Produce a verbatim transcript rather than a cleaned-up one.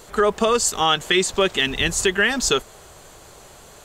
Macro posts on Facebook and Instagram. So